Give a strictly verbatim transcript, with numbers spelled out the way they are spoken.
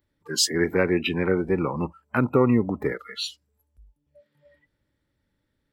del segretario generale dell'ONU Antonio Guterres.